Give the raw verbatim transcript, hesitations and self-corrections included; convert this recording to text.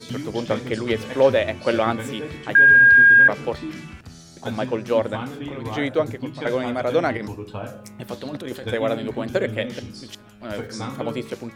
a un certo punto anche lui esplode e quello anzi ha un rapporto con Michael Jordan. Quello che dicevi tu anche col paragone di Maradona, che mi ha fatto molto riflettere guardando il documentario, è che un famosissimo